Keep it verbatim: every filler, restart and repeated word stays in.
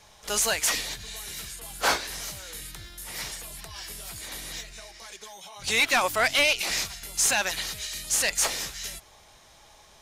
Those legs. Keep going for eight, seven, six.